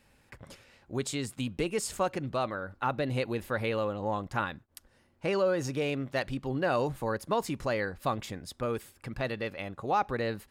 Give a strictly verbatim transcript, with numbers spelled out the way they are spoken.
which is the biggest fucking bummer I've been hit with for Halo in a long time. Halo is a game that people know for its multiplayer functions, both competitive and cooperative,